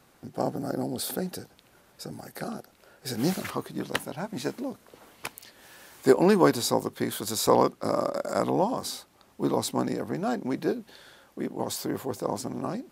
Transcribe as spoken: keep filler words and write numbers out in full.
And Bob and I almost fainted. I said, my God. I said, Neelam, how could you let that happen? He said, look, the only way to sell the piece was to sell it uh, at a loss. We lost money every night, and we did. We lost three or four thousand a night.